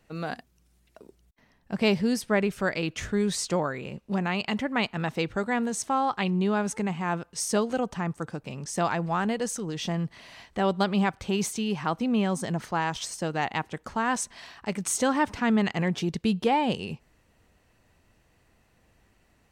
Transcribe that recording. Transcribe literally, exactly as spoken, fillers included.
Um, okay, who's ready for a true story? When I entered my M F A program this fall, I knew I was going to have so little time for cooking, so I wanted a solution that would let me have tasty, healthy meals in a flash so that after class, I could still have time and energy to be gay.